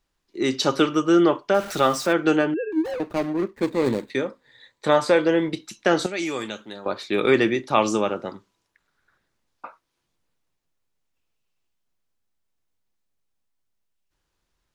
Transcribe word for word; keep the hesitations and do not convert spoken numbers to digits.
Eee, çatırdadığı nokta transfer dönemlerinde Okan Buruk kötü oynatıyor. Transfer dönemi bittikten sonra iyi oynatmaya başlıyor. Öyle bir tarzı var adamın.